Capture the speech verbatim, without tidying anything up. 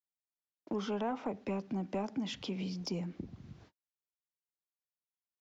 у жирафа пятна пятнышки везде